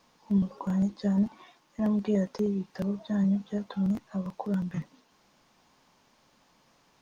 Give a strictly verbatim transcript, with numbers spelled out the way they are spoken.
kumurwanya cyane yaramubwiye ati “Ibitabo byanyu byatumye abakurambere